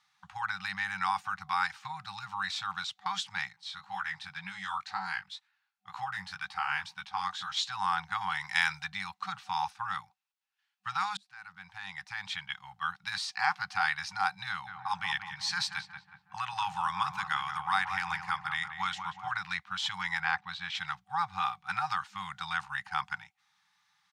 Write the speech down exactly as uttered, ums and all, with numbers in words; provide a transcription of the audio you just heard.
reportedly made an offer to buy food delivery service Postmates, according to the New York Times. According to the Times, the talks are still ongoing and the deal could fall through. For those that have been paying attention to Uber, this appetite is not new, albeit consistent. A little over a month ago, the ride-hailing company was reportedly pursuing an acquisition of Grubhub, another food delivery company.